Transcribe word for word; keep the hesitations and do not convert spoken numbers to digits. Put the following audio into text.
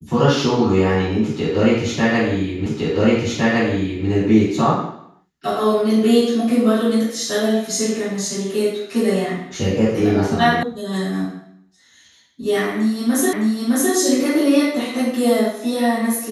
فرص شغل يعني إن أنتِ تقدري تشتغلي إن أنتِ تقدري تشتغلي من البيت صح؟ آه، آه، من البيت ممكن برضه إن أنت تشتغل في شركة من الشركات وكده يعني. شركات إيه مثلًا؟ يعني مثلًا يعني مثلًا الشركات اللي هي بتحتاج فيها ناس